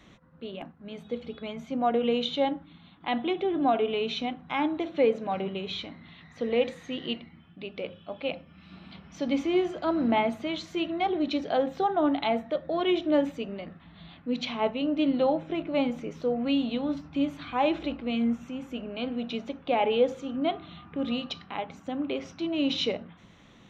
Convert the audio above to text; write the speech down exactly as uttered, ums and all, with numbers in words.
P M means the frequency modulation, amplitude modulation and the phase modulation. So let's see it detail. Okay, so this is a message signal which is also known as the original signal, which having the low frequency. So we use this high frequency signal which is a carrier signal to reach at some destination.